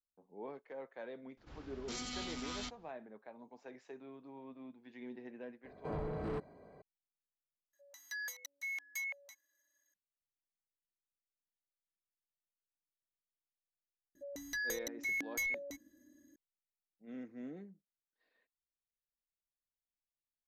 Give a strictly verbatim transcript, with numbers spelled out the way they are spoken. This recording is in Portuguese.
Porra, cara, o cara é muito poderoso. E também bem nessa vibe, né? O cara não consegue sair do, do, do, do videogame de realidade virtual. É, esse plot. Uhum.